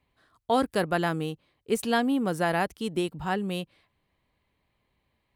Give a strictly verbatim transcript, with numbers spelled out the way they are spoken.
اور کربلا میں اسلامی مزارات کی دیکھ بھال میں